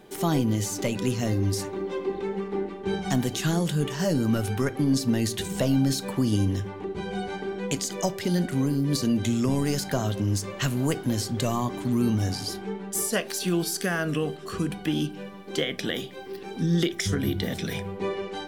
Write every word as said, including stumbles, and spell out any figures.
finest stately homes, and the childhood home of Britain's most famous queen. Its opulent rooms and glorious gardens have witnessed dark rumours. Sexual scandal could be deadly, literally deadly.